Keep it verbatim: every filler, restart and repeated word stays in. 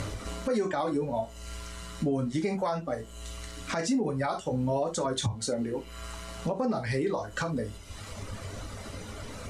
不要攪擾我，門已經關閉，孩子們也同我在床上了，我不能起來給你。